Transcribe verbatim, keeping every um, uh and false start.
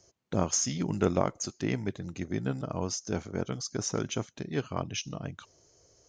Darcy unterlag zudem mit den Gewinnen aus der Verwertungsgesellschaft der iranischen Einkommen.